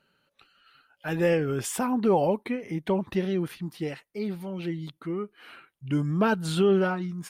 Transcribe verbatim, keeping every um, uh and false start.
Adele Sanderok est enterrée au cimetière évangélique de Matzelinsky.